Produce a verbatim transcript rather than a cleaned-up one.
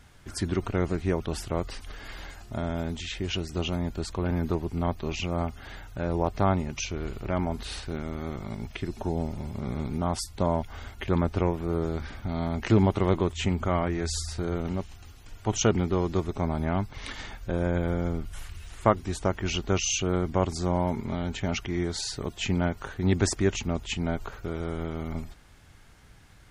dróg krajowych i autostrad. Dzisiejsze zdarzenie to jest kolejny dowód na to, że łatanie czy remont kilkunastokilometrowy, kilometrowego odcinka jest no, potrzebny do, do wykonania. Fakt jest taki, że też bardzo ciężki jest odcinek, niebezpieczny odcinek